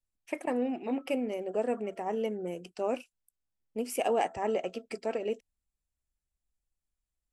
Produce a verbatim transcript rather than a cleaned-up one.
فكرة مم- ممكن نجرب نتعلم جيتار. نفسي أوي أتعلم أجيب جيتار إلكتريك.